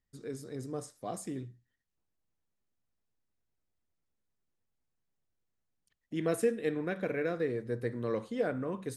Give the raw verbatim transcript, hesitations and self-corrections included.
es, es más fácil. Y más en, en una carrera de, de tecnología, ¿no? Que